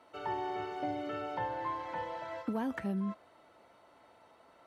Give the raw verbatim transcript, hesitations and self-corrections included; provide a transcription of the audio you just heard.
Welcome.